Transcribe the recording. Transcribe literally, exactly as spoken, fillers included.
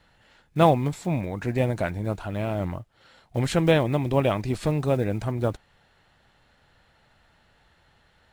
那我们父母之间的感情叫谈恋爱吗？我们身边有那么多两地分割的人，他们叫